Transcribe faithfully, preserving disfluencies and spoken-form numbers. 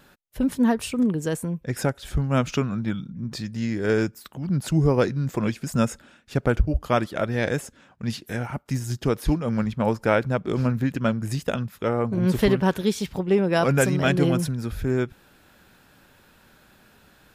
Fünfeinhalb Stunden gesessen. Exakt, fünfeinhalb Stunden. Und die, die, die äh, guten ZuhörerInnen von euch wissen das. Ich habe halt hochgradig A D H S und ich äh, habe diese Situation irgendwann nicht mehr ausgehalten, habe irgendwann wild in meinem Gesicht anfragen. Mhm, Philipp hat richtig Probleme gehabt. Und dann die meinte irgendwann zu mir so, Philipp,